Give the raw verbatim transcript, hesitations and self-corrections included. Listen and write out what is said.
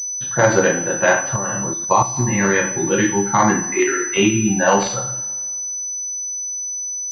president at that time was Boston area political commentator A B Nelson.